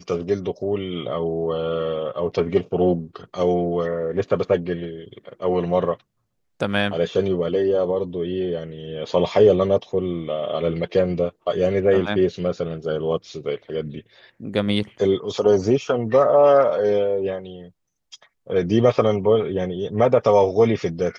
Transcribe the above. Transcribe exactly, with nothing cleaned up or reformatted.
تسجيل دخول او او تسجيل خروج، او لسه بسجل اول مره، تمام. علشان يبقى ليا برضو ايه يعني صلاحيه ان انا ادخل على المكان ده، يعني زي تمام. الفيس مثلا، زي الواتس، زي الحاجات دي. جميل. الاوثرايزيشن بقى آه، يعني دي مثلا بر- يعني إيه، مدى توغلي في الداتا.